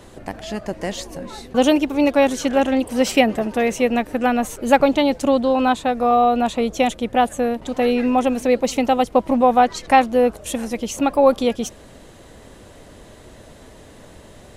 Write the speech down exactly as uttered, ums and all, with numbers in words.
Także to też coś. Dożynki powinny kojarzyć się dla rolników ze świętem. To jest jednak dla nas zakończenie trudu naszego, naszej ciężkiej pracy. Tutaj możemy sobie poświętować, popróbować. Każdy przywiózł jakieś smakołyki, jakieś